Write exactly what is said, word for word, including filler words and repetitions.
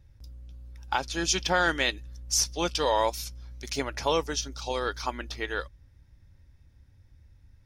After his retirement, Splittorff became a television color commentator.